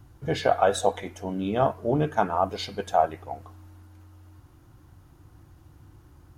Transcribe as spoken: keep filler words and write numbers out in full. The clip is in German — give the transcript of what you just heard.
Olympische Eishockeyturnier ohne kanadische Beteiligung.